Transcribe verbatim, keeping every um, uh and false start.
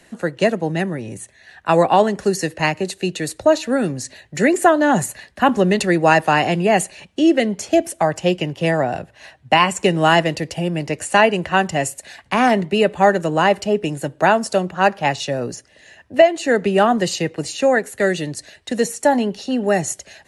Unforgettable memories. Our all-inclusive package features plush rooms, drinks on us, complimentary Wi-Fi, and yes, even tips are taken care of. Bask in live entertainment, exciting contests, and be a part of the live tapings of Brownstone podcast shows. Venture beyond the ship with shore excursions to the stunning Key West.